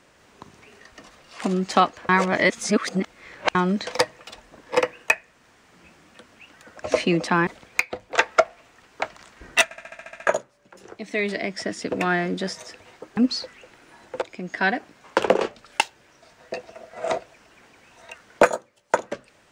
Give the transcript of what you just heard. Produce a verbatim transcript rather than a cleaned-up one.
on top. Now it's tilting around a few times. If there is excessive wire, just you can cut it.